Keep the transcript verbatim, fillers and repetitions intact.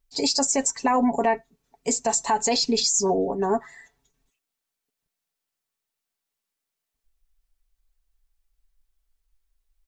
ich das jetzt glauben oder ist das tatsächlich so, ne?